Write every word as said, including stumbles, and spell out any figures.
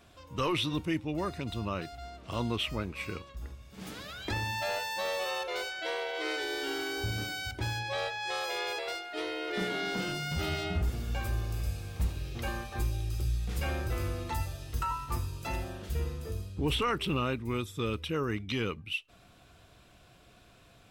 Those are the people working tonight on The Swing Shift. We'll start tonight with uh, Terry Gibbs.